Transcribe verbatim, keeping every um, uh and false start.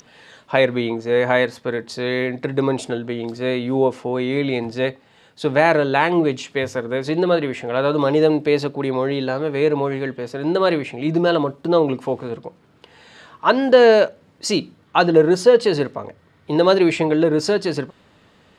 Higher beings, higher spirits, இன்டர்டிமென்ஷனல் beings, UFO, aliens, so வேறு language பேசுகிறது, so இந்த மாதிரி விஷயங்கள், அதாவது மனிதன் பேசக்கூடிய மொழி இல்லாமல் வேறு மொழிகள் பேசுகிறது, இந்த மாதிரி விஷயங்கள், இது மேலே மட்டும்தான் உங்களுக்கு ஃபோக்கஸ் இருக்கும். அந்த சி அதில் ரிசர்ச்சர்ஸ் இருப்பாங்க, இந்த மாதிரி விஷயங்களில் ரிசர்ச்சர்ஸ் இருப்பாங்க.